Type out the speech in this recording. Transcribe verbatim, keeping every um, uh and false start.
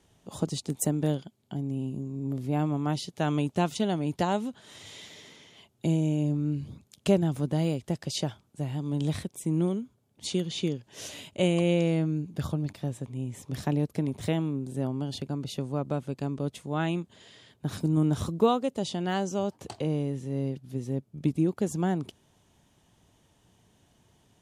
בחודש דצמבר אני מביאה ממש את המיטב של המיטב. כן, העבודה היא הייתה קשה. זה היה מלאכת סינון, שיר שיר. בכל מקרה, אז אני שמחה להיות כאן איתכם. זה אומר שגם בשבוע הבא וגם בעוד שבועיים אנחנו נחגוג את השנה הזאת, וזה בדיוק הזמן.